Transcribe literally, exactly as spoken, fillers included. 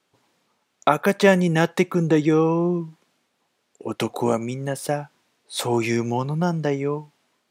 赤ちゃんになってくんだよ。男はみんなさ、そういうものなんだよ。